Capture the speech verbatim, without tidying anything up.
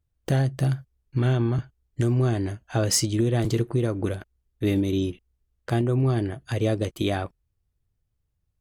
taata, maama n'omwana abasigirwe erangi erikwiragura bemereire kandi omwana ari hagati yaabo.